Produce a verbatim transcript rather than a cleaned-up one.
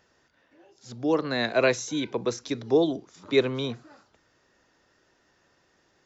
Сборная России по баскетболу в Перми.